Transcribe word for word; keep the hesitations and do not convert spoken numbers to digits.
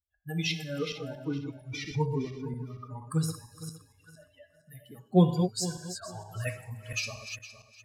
Nem is kell a politikus gondolatainak a közvetlenül legyen neki a kontrollszerze a legfontosabb.